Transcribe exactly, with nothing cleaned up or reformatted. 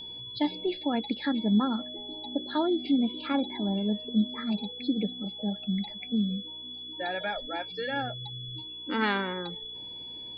Just before it becomes a moth, the Polyphemus caterpillar lives inside a beautiful silken cocoon. That about wraps it up. Ah.